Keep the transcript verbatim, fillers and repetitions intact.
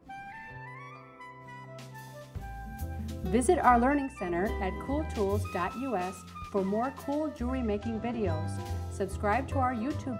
Visit our Learning Center at cool tools dot U S for more cool jewelry making videos. Subscribe to our YouTube